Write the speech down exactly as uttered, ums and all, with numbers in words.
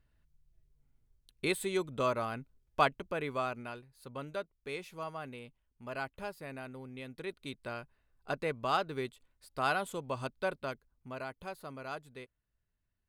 ਇਸ ਯੁੱਗ ਦੌਰਾਨ, ਭੱਟ ਪਰਿਵਾਰ ਨਾਲ ਸਬੰਧਤ ਪੇਸ਼ਵਾਵਾਂ ਨੇ ਮਰਾਠਾ ਸੈਨਾ ਨੂੰ ਨਿਯੰਤਰਿਤ ਕੀਤਾ ਅਤੇ ਬਾਅਦ ਵਿੱਚ ਸਤਾਰਾਂ ਸੌ ਬਹੱਤਰ ਤੱਕ ਮਰਾਠਾ ਸਾਮਰਾਜ ਦੇ